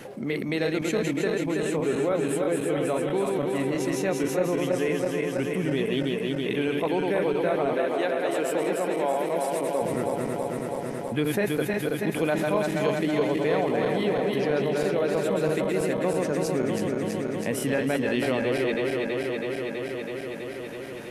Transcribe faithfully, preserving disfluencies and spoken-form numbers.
Mais, mais l'adoption d'une telle disposition de loi ne saurait être mise en cause quand il est nécessaire de favoriser le tout numérique et de ne prendre aucun retard à la matière car ce sont des endroits qui sont en jeu. De fait, outre la France, plusieurs pays européens, on l'a dit, ont déjà annoncé leur intention d'affecter cette bande de services mobiles. Ainsi, l'Allemagne a déjà engagé